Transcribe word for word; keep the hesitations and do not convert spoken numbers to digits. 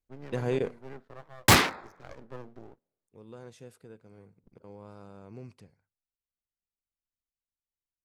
الدنيا دي حقيقة. بالنسبة لي بصراحة يستحق البالون دور. والله انا شايف كده كمان، هو ممتع.